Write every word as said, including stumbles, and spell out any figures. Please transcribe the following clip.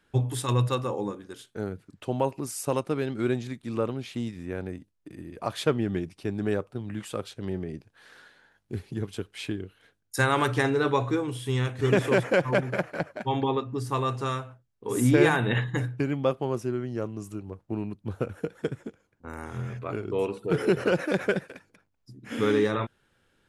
Tavuklu salata da olabilir. Evet. Ton balıklı salata benim öğrencilik yıllarımın şeyiydi. Yani e, akşam yemeğiydi. Kendime yaptığım lüks akşam yemeğiydi. Yapacak bir şey yok. Sen ama kendine bakıyor musun ya? Köri soslu tavuk, ton balıklı salata. O iyi Sen yani. senin bakmama sebebin yalnızlığın bak. Bunu unutma. Ha, bak Evet. doğru söyledin. Böyle yaramaz